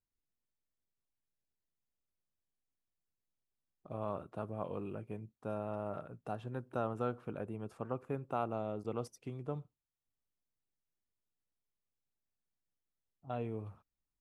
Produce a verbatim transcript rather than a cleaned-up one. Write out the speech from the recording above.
اه طب هقول لك انت انت عشان انت مزاجك في القديم، اتفرجت انت على ذا لاست كينجدم؟ ايوه.